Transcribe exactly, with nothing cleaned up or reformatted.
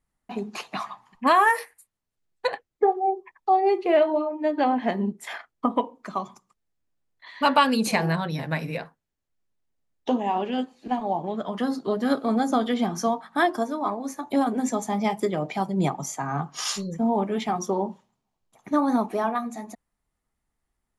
一条啊，对，我就觉得我那个很糟糕。他帮你抢，然后你还卖掉。对啊，我就让网络，我就我就我那时候就想说啊，可是网络上，因为那时候山下智久票是秒杀，嗯，所以我就想说，那为什么不要让真正